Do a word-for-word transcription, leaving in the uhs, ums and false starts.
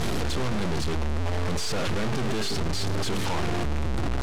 to unlimited and set render distance to five.